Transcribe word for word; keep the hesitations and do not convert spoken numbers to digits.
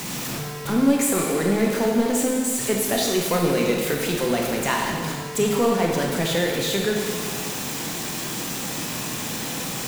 Unlike some ordinary cold medicines, it's specially formulated for people like my dad. Dayquil High Blood Pressure is sugar...